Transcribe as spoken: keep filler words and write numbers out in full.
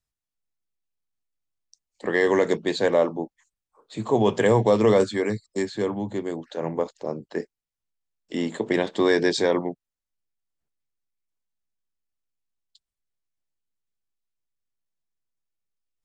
Creo que con la que empieza el álbum. Sí, como tres o cuatro canciones de ese álbum que me gustaron bastante. ¿Y qué opinas tú de, de ese álbum?